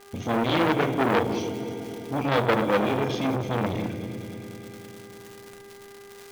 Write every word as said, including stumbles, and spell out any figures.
Família de colors, una verdadera simfonia.